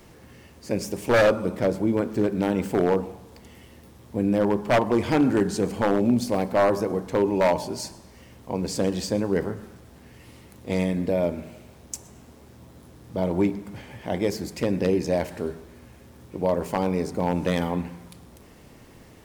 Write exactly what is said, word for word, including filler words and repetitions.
since the flood, because we went through it in ninety-four, when there were probably hundreds of homes like ours that were total losses on the San Jacinto River. And um, about a week, I guess it was ten days after the water finally has gone down,